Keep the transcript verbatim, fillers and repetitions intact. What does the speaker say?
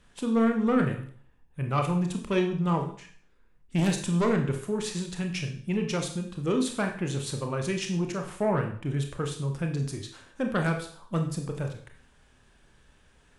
to learn learning, and not only to play with knowledge. He has to learn to force his attention in adjustment to those factors of civilization which are foreign to his personal tendencies, and perhaps unsympathetic.